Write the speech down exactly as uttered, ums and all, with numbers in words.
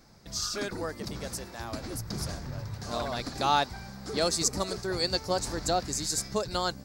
It should work if he gets it now at this percent. But, oh, oh my God. Yoshi's coming through in the clutch for Duck as he's just putting on